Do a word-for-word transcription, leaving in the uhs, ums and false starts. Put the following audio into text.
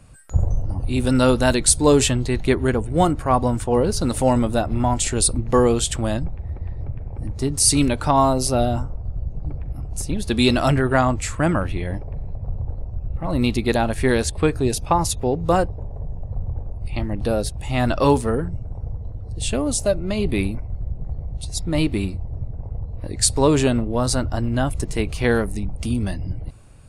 Even though that explosion did get rid of one problem for us in the form of that monstrous Burroughs twin, it did seem to cause, uh, seems to be an underground tremor here. Probably need to get out of here as quickly as possible, but the camera does pan over to show us that maybe, just maybe, that explosion wasn't enough to take care of the demon.